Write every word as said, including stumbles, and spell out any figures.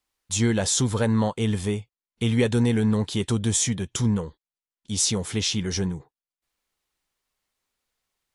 Dieu l'a souverainement élevé et lui a donné le nom qui est au-dessus de tout nom. Ici on fléchit le genou.